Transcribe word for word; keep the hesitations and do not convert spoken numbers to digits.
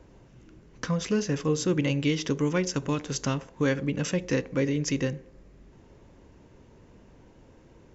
Counsellors have also been engaged to provide support to staff who have been affected by the incident